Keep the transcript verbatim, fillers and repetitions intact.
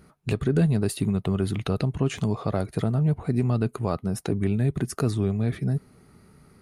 Для придания достигнутым результатам прочного характера нам необходимо адекватное, стабильное и предсказуемое финансирование.